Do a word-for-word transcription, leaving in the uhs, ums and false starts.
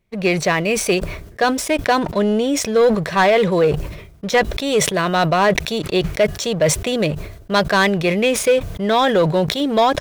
गिर जाने से कम से कम उन्नीस लोग घायल हुए, जबकि इस्लामाबाद की एक कच्ची बस्ती में मकान गिरने से नौ लोगों की मौत